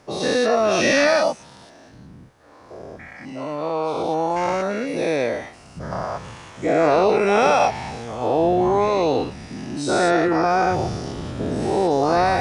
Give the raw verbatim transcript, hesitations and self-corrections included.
Yeah. No one there. Going up the whole road. Inside my